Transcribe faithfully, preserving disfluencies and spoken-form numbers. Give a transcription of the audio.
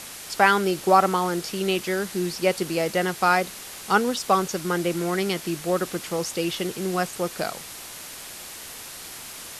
found the Guatemalan teenager, who's yet to be identified, unresponsive Monday morning at the Border Patrol station in West Laco.